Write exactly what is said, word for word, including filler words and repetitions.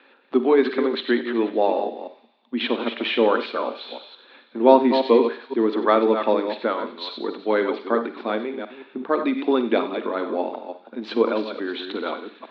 The boy is coming straight for the wall. We shall have to show ourselves. And while he spoke, there was a rattle of falling stones, where the boy was partly climbing and partly pulling down the dry wall, and so Elzevir stood up.